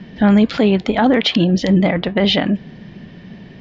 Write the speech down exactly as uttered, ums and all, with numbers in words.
only played the other teams in their division.